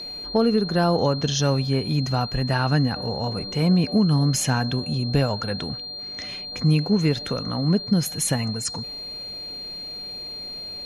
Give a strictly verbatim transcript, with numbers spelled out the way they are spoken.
Oliver Grau održao je i dva predavanja o ovoj temi u Novom Sadu i Beogradu. Knjigu Virtualna umetnost sa engleskog